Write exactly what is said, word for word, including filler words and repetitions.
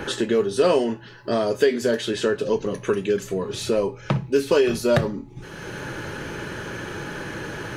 to go to zone, uh, things actually start to open up pretty good for us. So this play is um,